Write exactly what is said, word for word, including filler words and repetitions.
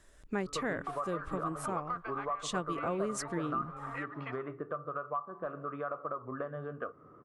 My turf, though Provençal, shall be always green.